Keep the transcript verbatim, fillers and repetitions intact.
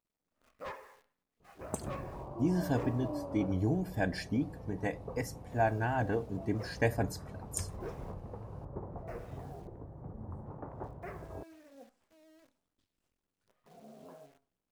Diese verbindet den Jungfernstieg mit der Esplanade und dem Stephansplatz.